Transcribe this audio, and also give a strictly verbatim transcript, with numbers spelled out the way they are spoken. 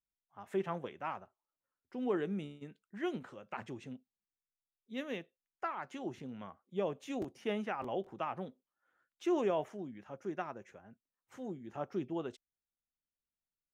啊，非常伟大的，中国人民认可大救星，因为大救星嘛，要救天下劳苦大众，就要赋予他最大的权，赋予他最多的